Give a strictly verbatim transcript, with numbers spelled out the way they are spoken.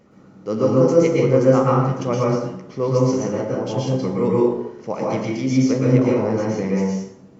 The local stakeholders now have the choice to close the selected portions of the road for activities when they organise events.